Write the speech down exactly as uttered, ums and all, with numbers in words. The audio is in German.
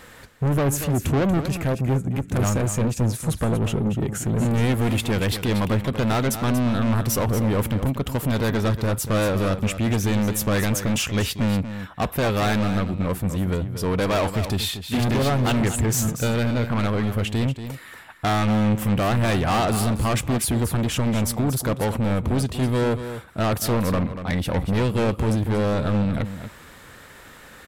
Nur weil es viele Tormöglichkeiten gibt, heißt das ja nicht, dass es fußballerisch irgendwie exzellent ist. Nee, würde ich dir recht geben. Aber ich glaube, der Nagelsmann ähm, hat es auch irgendwie auf den Punkt getroffen. Er hat ja gesagt, er hat zwei, also er hat ein Spiel gesehen mit zwei ganz, ganz schlechten Abwehrreihen und einer guten Offensive. So, der war auch richtig, richtig angepisst. Äh, da kann man auch irgendwie verstehen. Ähm, von daher, ja, also so ein paar Spielzüge fand ich schon ganz gut. Es gab auch eine positive äh, Aktion oder eigentlich auch mehrere positive ähm,